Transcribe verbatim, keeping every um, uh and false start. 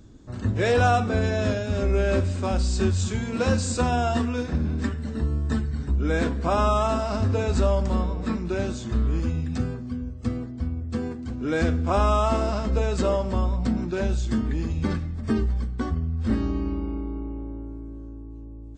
Et la mer efface sur les sables les pas des amants désunis, les pas des amants désunis.